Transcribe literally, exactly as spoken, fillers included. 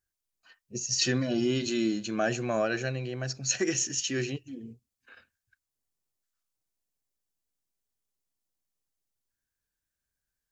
Esses filmes aí de, de mais de uma hora já ninguém mais consegue assistir hoje em dia.